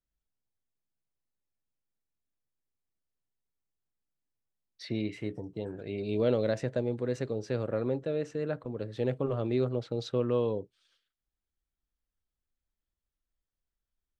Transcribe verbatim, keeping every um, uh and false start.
Sí, sí, te entiendo. Y, y bueno, gracias también por ese consejo. Realmente a veces las conversaciones con los amigos no son solo